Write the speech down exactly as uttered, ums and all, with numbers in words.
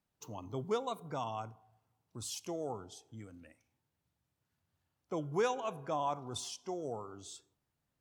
one. The will of God restores you and me. The will of God restores